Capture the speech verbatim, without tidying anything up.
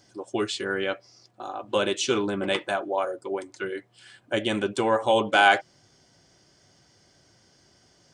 the horse area, uh, but it should eliminate that water going through. Again, the door hold back